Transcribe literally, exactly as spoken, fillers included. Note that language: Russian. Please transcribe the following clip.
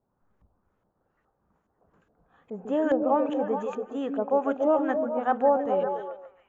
сделай громче до десяти какого черно ты не работаешь